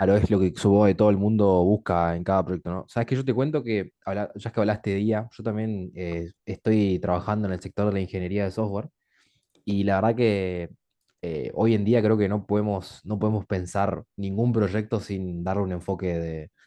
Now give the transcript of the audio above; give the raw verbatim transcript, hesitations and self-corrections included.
Claro, es lo que supongo que todo el mundo busca en cada proyecto, ¿no? Sabes que yo te cuento que, habla- ya que hablaste de I A, yo también eh, estoy trabajando en el sector de la ingeniería de software y la verdad que eh, hoy en día creo que no podemos, no podemos pensar ningún proyecto sin darle un enfoque